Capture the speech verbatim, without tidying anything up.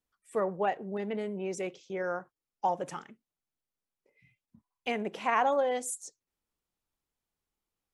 for what women in music hear all the time. And the catalyst